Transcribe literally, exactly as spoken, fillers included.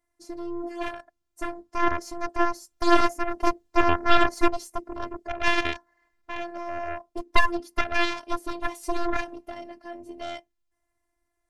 シュリングは全体仕事してその結果が処理してくれるから、あの一旦に来たら休みが知らないみたいな感じで